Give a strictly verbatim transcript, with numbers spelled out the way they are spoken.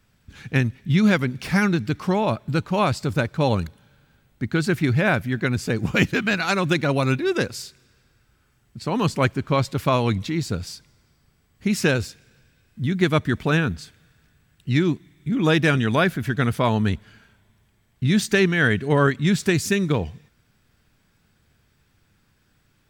And you haven't counted the, cro- the cost of that calling. Because if you have, you're going to say, wait a minute, I don't think I want to do this. It's almost like the cost of following Jesus. He says, you give up your plans. You, you lay down your life if you're going to follow me. You stay married or you stay single.